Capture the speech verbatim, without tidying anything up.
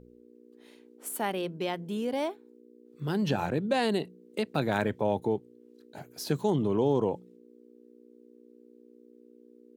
Sarebbe a dire mangiare bene e pagare poco. Secondo loro